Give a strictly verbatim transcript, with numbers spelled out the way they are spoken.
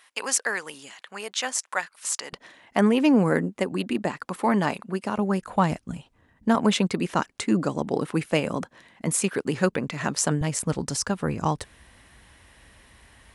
It was early yet. We had just breakfasted, and leaving word that we'd be back before night, we got away quietly, not wishing to be thought too gullible if we failed, and secretly hoping to have some nice little discovery all to